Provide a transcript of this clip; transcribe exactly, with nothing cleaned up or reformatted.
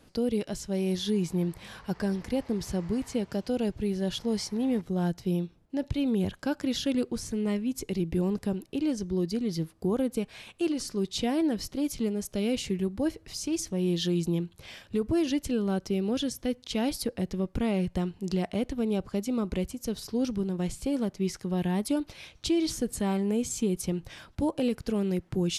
истории о своей жизни, о конкретном событии, которое произошло с ними в Латвии. Например, как решили усыновить ребенка, или заблудились в городе, или случайно встретили настоящую любовь всей своей жизни. Любой житель Латвии может стать частью этого проекта. Для этого необходимо обратиться в службу новостей Латвийского радио через социальные сети, по электронной почте